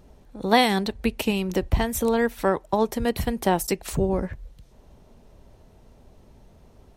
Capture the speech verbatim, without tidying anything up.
Land became the penciler for Ultimate Fantastic Four.